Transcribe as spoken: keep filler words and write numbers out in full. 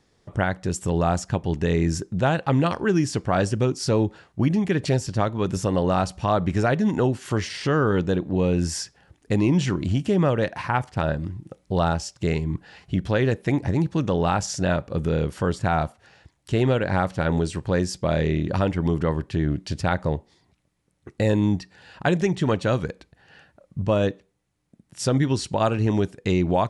practice the last couple days that I'm not really surprised about. So we didn't get a chance to talk about this on the last pod because I didn't know for sure that it was an injury. He came out at halftime last game. He played, I think, I think he played the last snap of the first half, came out at halftime, was replaced by Hunter, moved over to, to tackle. And I didn't think too much of it, but some people spotted him with a walk